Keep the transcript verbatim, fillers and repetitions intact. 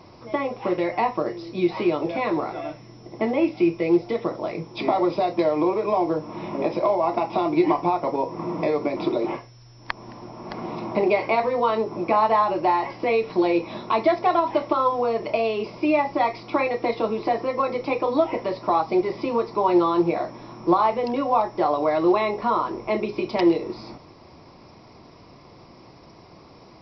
thanked for their efforts you see on camera. And they see things differently. She probably sat there a little bit longer and said, oh, I got time to get my pocketbook, and it would have been too late. And again, everyone got out of that safely. I just got off the phone with a C S X train official who says they're going to take a look at this crossing to see what's going on here. Live in Newark, Delaware, Luann Kahn, N B C ten News.